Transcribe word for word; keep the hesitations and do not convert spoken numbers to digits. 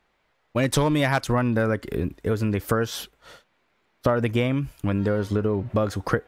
when it told me I had to run the like it, it was in the first start of the game when there was little bugs with crit